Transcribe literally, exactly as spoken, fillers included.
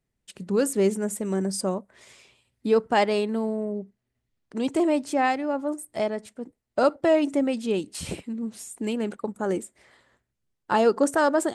acho que duas vezes na semana só. E eu parei no, no intermediário avançado. Era tipo upper intermediate. Não s- nem lembro como falei isso. Aí eu gostava bastante.